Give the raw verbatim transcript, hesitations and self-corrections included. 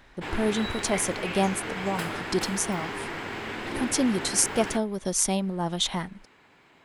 The Persian protested against the wrong he did himself. He continued to scatter with the same lavish hand.